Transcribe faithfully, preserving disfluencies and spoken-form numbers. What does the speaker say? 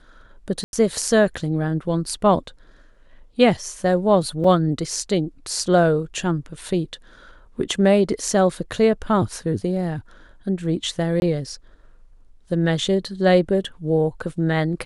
but as if circling round one spot. Yes, there was one distinct, slow tramp of feet, which made itself a clear path through the air, and reached their ears. The measured, laboured walk of men